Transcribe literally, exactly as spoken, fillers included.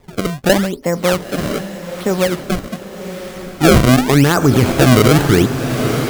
to donate their blood to race. Yeah, and that we just send it into.